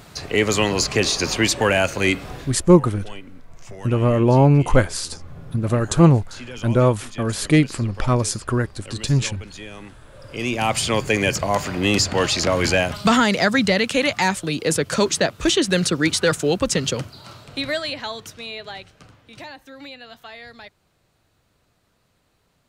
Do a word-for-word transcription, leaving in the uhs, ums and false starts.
Ava's one of those kids, she's a three-sport athlete. We spoke of it, and of our long quest, and of our tunnel, and of our escape from the Palace of Corrective Detention. Any optional thing that's offered in any sport, she's always at. Behind every dedicated athlete is a coach that pushes them to reach their full potential. He really helped me, like, he kind of threw me into the fire. My